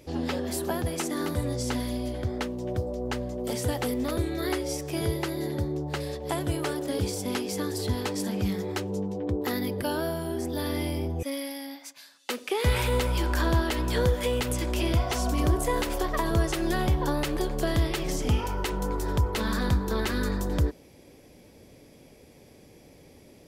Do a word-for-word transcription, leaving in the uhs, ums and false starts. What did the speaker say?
I swear they sound the same. It's letting on my skin. Every word they say sounds just like him. And it goes like this. We'll get in your car and you'll need to kiss me. We'll talk for hours and lie on the backseat. Uh-huh, uh-huh.